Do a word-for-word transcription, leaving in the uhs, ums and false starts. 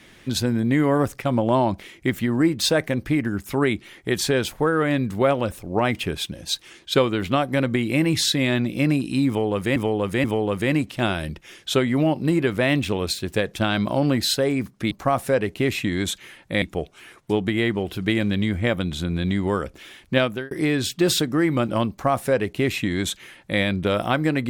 and the new earth come along. If you read Second Peter three, it says, wherein dwelleth righteousness. So there's not going to be any sin, any evil of evil of evil of any kind. So you won't need evangelists at that time. Only saved people, prophetic issues, and people will be able to be in the new heavens and the new earth. Now, there is disagreement on prophetic issues, and uh, I'm going to